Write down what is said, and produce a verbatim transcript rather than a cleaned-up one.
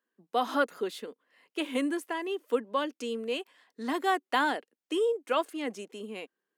بہت خوش ہوں کہ ہندوستانی فٹ بال ٹیم نے لگاتار تین ٹرافیاں جیتی ہیں۔